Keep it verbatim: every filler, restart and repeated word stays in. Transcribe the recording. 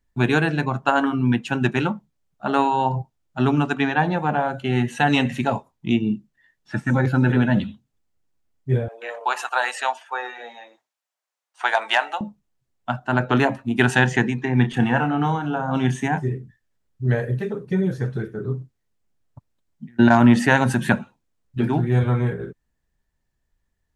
superiores le cortaban un mechón de pelo a los alumnos de primer año para que sean identificados y se sepa que son de primer año. Ya, Y después esa tradición fue, fue cambiando hasta la actualidad. Y quiero saber si a ti te mechonearon o no en la universidad, sí. Mira, ¿en qué, qué universidad estuviste tú? en la Universidad de Concepción. Yo ¿Y tú? estudié en la, uni-